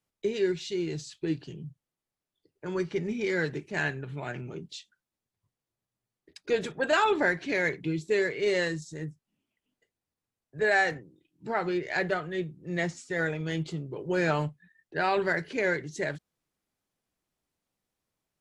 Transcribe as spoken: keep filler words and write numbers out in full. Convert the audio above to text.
he or she is speaking, and we can hear the kind of language. Because with all of our characters, there is that I probably I don't need necessarily mention, but well, that all of our characters have